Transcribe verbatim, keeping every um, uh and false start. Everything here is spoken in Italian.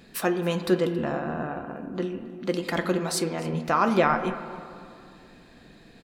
fallimento del, del, dell'incarico di Massimiliano in Italia e